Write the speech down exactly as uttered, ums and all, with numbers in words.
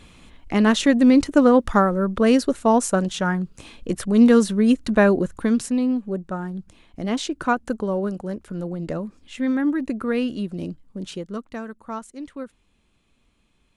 and ushered them into the little parlor, ablaze with fall sunshine, its windows wreathed about with crimsoning woodbine. And as she caught the glow and glint from the window, she remembered the gray evening when she had looked out across into her